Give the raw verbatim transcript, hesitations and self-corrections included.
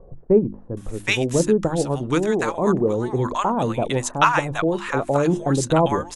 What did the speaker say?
Fate, said Percival, Fate, whether, said Percival, thou whether thou art willing or unwilling, it is I that will have thy horse and arms